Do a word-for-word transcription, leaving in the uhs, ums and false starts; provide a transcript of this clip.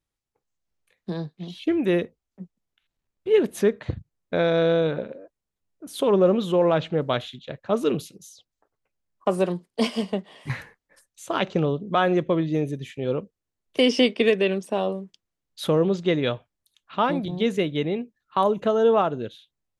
Hı hı. Şimdi bir tık e, sorularımız zorlaşmaya başlayacak. Hazır mısınız? Hazırım. Sakin olun. Ben yapabileceğinizi düşünüyorum. Teşekkür ederim, sağ olun. Sorumuz geliyor. Hı Hangi hı. gezegenin halkaları vardır?